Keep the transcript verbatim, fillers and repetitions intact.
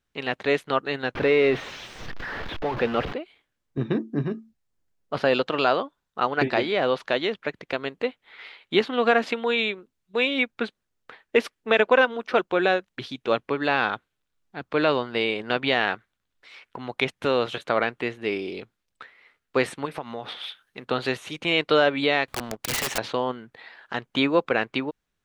En la tres nor- en la tres supongo que norte, Ujú, ujú. o sea, del otro lado, a una Sí, sí. calle, a dos calles prácticamente. Y es un lugar así muy, muy, pues, es, me recuerda mucho al Puebla viejito, al Puebla, al Puebla donde no había como que estos restaurantes de, pues, muy famosos. Entonces sí tiene todavía como que ese sazón antiguo, pero antiguo.